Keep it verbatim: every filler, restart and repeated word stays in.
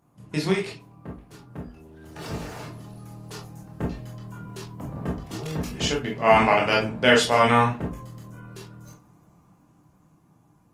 He's weak. He should be. Oh, I'm on a bed. They're spawning on.